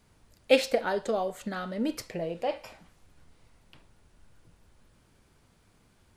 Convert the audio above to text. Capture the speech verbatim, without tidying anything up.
Echte Altoaufnahme mit Playback.